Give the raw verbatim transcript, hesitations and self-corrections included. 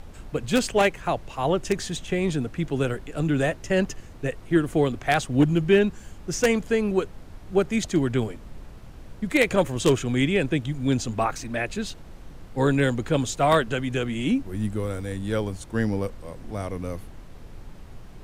But just like how politics has changed and the people that are under that tent that heretofore in the past wouldn't have been, the same thing with what these two are doing. You can't come from social media and think you can win some boxing matches or in there and become a star at W W E. Well, you go down there and yell and scream loud enough.